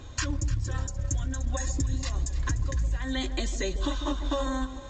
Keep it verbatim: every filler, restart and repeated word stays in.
Two, one, West New York. I go silent and say, ha ha ha.